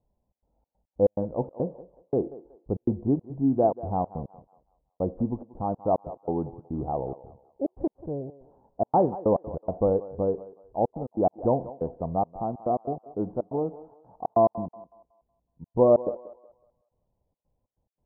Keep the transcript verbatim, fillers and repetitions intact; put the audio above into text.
And okay, great. But they didn't do that with Halloween. Like, people could time travel forward to do Halloween. Interesting. And I didn't realize that, but, but ultimately I don't care, because I'm not a time travel, or traveler. Um, but